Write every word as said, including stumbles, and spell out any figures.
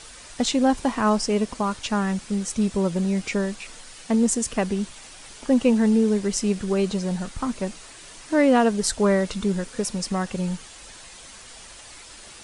As she left the house, eight o'clock chimed from the steeple of a near church, and Missus Kebby, clinking her newly received wages in her pocket, hurried out of the square to do her Christmas marketing.